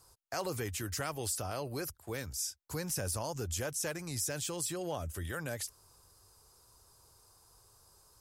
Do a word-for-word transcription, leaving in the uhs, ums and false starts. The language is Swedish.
Elevate your travel style with Quince. Quince has all the jet-setting essentials you'll want for your next